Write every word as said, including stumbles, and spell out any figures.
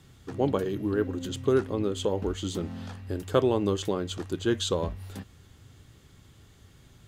one by eight, we were able to just put it on the sawhorses and, and cut along those lines with the jigsaw.